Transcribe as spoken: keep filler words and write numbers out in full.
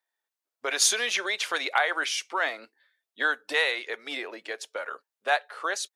But as soon as you reach for the Irish Spring, your day immediately gets better. That crisp,